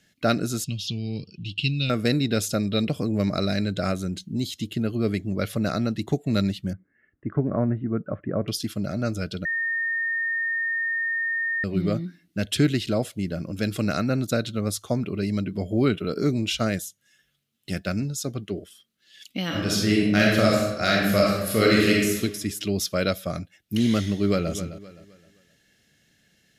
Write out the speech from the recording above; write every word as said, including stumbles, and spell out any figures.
Dann ist es noch so, die Kinder, wenn die das dann, dann doch irgendwann mal alleine da sind, nicht die Kinder rüberwinken, weil von der anderen, die gucken dann nicht mehr. Die gucken auch nicht über auf die Autos, die von der anderen Seite da darüber. Mhm. Natürlich laufen die dann. Und wenn von der anderen Seite da was kommt oder jemand überholt oder irgendein Scheiß, ja, dann ist aber doof. Ja. Und deswegen einfach, einfach völlig rücksichtslos weiterfahren. Niemanden rüberlassen.